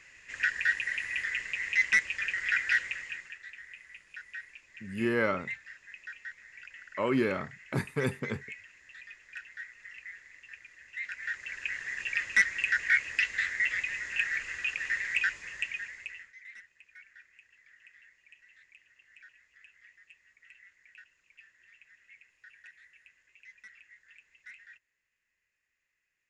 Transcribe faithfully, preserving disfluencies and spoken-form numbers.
Yeah. Oh, yeah.